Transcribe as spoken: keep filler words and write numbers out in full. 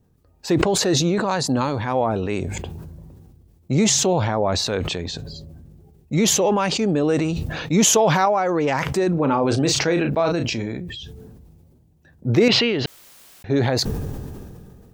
See, Paul says, you guys know how I lived. You saw how I served Jesus. You saw my humility. You saw how I reacted when I was mistreated by the Jews. This is who has